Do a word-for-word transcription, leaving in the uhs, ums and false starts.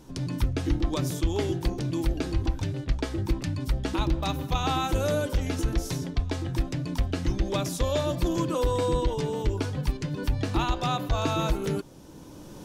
Abafara Jesus, you are so good, oh, Abafara.